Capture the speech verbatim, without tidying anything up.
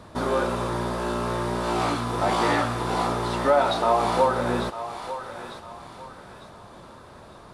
Do it. I can't stress how important it is.